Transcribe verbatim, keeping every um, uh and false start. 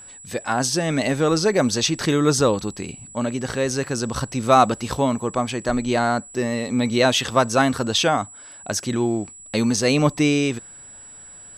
ואז מעבר לזה, גם זה שהתחילו לזהות אותי, או נגיד אחרי זה כזה בחטיבה, בתיכון, כל פעם שהייתה מגיעה, מגיעה שכבת זין חדשה, אז כאילו היו מזהים אותי,